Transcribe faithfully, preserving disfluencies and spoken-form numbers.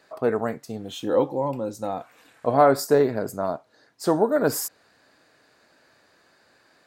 played a ranked team this year. Oklahoma has not. Ohio State has not. So we're going to